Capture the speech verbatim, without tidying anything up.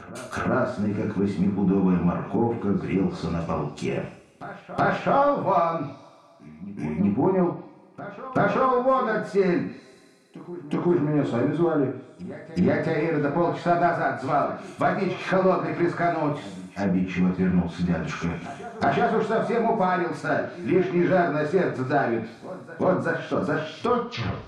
Красный, как восьмипудовая морковка, грелся на полке. Пошел вон! Не понял? Пошел вон отсель! Так вы же меня сами звали. Я тебя, Ирода, полчаса назад звал. Водички холодной плескануть. Обидчиво отвернулся дядюшка. А сейчас уж совсем упарился. Лишний жар на сердце давит. Вот за что, за что, черт?